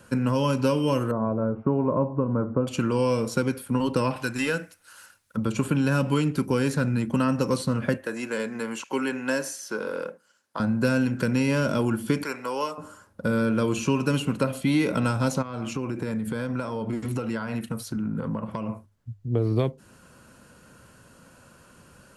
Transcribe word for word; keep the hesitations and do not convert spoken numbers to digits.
ان هو يدور على شغل افضل، ما يفضلش اللي هو ثابت في نقطة واحدة ديت. بشوف ان لها بوينت كويسة ان يكون عندك اصلا الحتة دي، لان مش كل الناس آه، عندها الامكانية او الفكر ان هو آه، لو الشغل ده مش مرتاح فيه انا هسعى لشغل تاني، فاهم؟ لا، هو بيفضل يعاني في نفس المرحلة. بالظبط.